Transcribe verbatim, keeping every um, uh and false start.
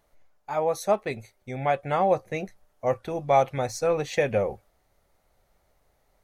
I was hoping you might know a thing or two about my surly shadow.